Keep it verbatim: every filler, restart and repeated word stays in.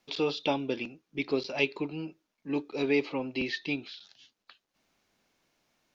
also stumbling, because I couldn't look away from these things.